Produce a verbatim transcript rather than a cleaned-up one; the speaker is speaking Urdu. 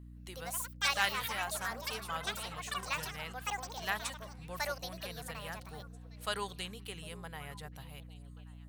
دبس تاریخ آسان کے معروف و مشہور جرنیل لاچت بوڑفوکن کے نظریات کو فروغ دینے کے لیے منایا جاتا ہے۔